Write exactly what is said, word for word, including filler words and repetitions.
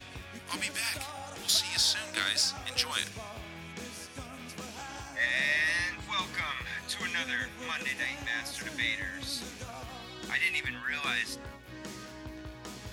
I'll be back. We'll see you soon, guys. Enjoy it. And welcome to another Monday Night Master Debaters. I didn't even realize